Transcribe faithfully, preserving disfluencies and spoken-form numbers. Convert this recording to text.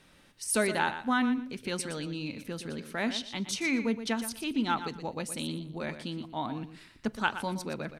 So that, one, it feels really new, it feels really fresh, and two, we're just keeping up with what we're seeing working on the platforms where we're